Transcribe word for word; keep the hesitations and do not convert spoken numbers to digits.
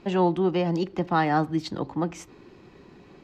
olduğu ve hani ilk defa yazdığı için okumak istedim.